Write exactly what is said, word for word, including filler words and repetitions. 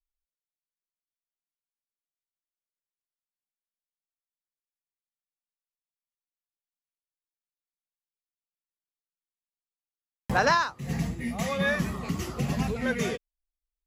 ¡Lala! ¡Vamos a ver!